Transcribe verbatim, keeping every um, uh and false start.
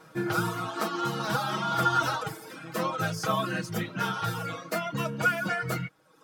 Ah, corazones brindaron.